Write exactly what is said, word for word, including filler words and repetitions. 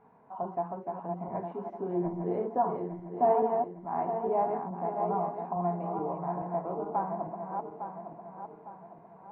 好想好想好想要去试一试，诶，这种在马来西亚的应该说那种从来没有嘛，人家都是放很大